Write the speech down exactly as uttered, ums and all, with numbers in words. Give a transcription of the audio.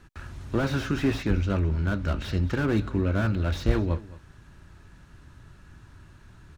Les associacions d'alumnat del centre vehicularan la seua